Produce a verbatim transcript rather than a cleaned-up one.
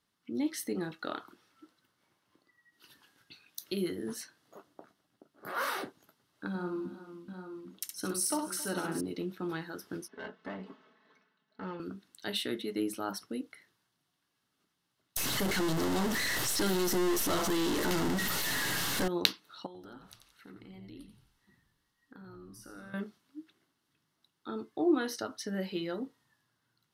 Next thing I've got is um, um, some socks that I'm knitting for my husband's birthday. Um, I showed you these last week. They're coming along. Still using this lovely um, little holder from Andy. Um, so I'm almost up to the heel.